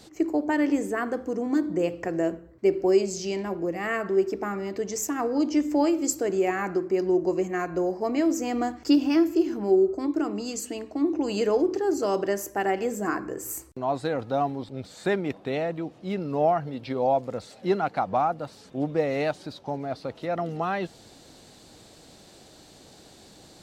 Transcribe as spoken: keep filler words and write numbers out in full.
ficou paralisada por uma década. Depois de inaugurado, o equipamento de saúde foi vistoriado pelo governador Romeu Zema, que reafirmou o compromisso em concluir outras obras paralisadas. Nós herdamos um cemitério enorme de obras inacabadas. U B S como essa aqui eram mais